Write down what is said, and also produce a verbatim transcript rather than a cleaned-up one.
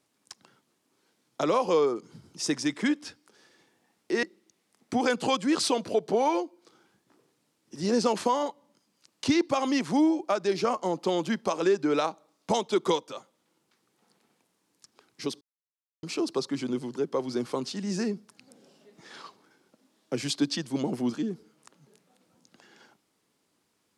Alors, euh, il s'exécute, et pour introduire son propos, il dit, les enfants, qui parmi vous a déjà entendu parler de la Pentecôte? J'ose pas la même chose parce que je ne voudrais pas vous infantiliser. À juste titre, vous m'en voudriez.